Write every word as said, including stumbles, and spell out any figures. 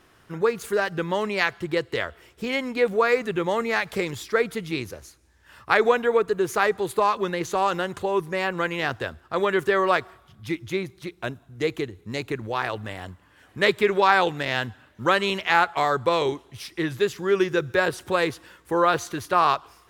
and waits for that demoniac to get there. He didn't give way. The demoniac came straight to Jesus. I wonder what the disciples thought when they saw an unclothed man running at them. I wonder if they were like, G- G- G- a naked, naked wild man, naked wild man running at our boat. Is this really the best place for us to stop?